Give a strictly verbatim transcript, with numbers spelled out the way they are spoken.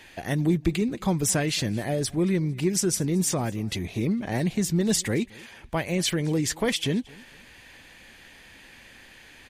And we begin the conversation as William gives us an insight into him and his ministry by answering Lee's question,